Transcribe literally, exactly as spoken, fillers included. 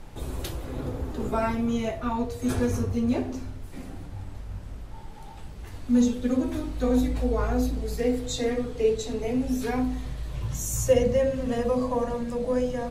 Това е ми е аутфита за денят. Между другото, този колан го взех вчера от Ейч енд Ем за седем лева, хора, много е яко.